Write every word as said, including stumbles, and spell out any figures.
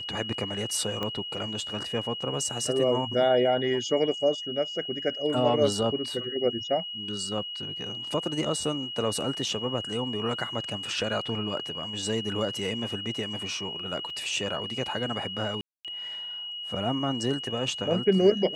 كنت بحب كماليات السيارات والكلام ده، اشتغلت فيها فترة بس حسيت حلو ان أوي. هو. ده يعني شغل خاص لنفسك، ودي كانت أول اه، مرة تخوض بالظبط. التجربة دي صح؟ بالظبط كده. الفترة دي اصلا انت لو سألت الشباب هتلاقيهم بيقولوا لك احمد كان في الشارع طول الوقت بقى، مش زي دلوقتي يا اما في البيت يا اما في الشغل، لا كنت في الشارع، ودي كانت حاجة انا بحبها قوي. فلما نزلت بقى ممكن اشتغلت. نقول